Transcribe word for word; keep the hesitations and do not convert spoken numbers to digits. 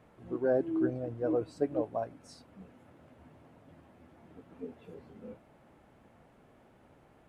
The red, green, and yellow signal lights.